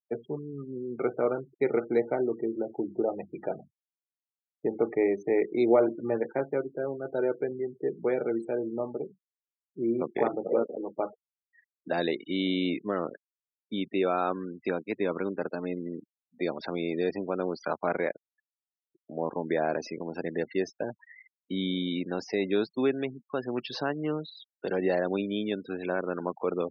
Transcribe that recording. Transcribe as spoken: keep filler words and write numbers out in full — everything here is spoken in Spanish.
es un restaurante que refleja lo que es la cultura mexicana. Siento que se, igual me dejaste ahorita una tarea pendiente, voy a revisar el nombre y okay. Cuando pueda te lo paso. Dale, y bueno, y te iba, te iba, te iba a preguntar también, digamos, a mí de vez en cuando me gusta farrear, como rumbear, así como salir de fiesta. Y no sé, yo estuve en México hace muchos años, pero ya era muy niño, entonces la verdad no me acuerdo